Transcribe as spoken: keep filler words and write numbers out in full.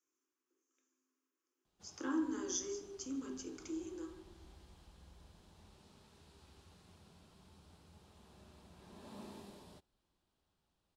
Странная жизнь Тимоти Грина.